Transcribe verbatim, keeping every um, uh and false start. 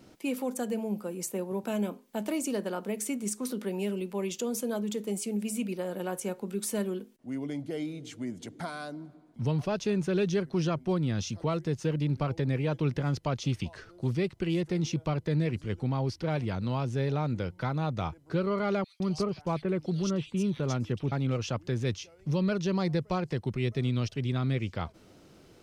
fie forța de muncă este europeană. La trei zile de la Brexit, discursul premierului Boris Johnson aduce tensiuni vizibile în relația cu Bruxelles-ul. We will engage with Japan. Vom face înțelegeri cu Japonia și cu alte țări din parteneriatul transpacific, cu vechi prieteni și parteneri precum Australia, Noua Zeelandă, Canada, cărora le-am întors spatele cu bună știință la începutul anilor șaptezeci. Vom merge mai departe cu prietenii noștri din America.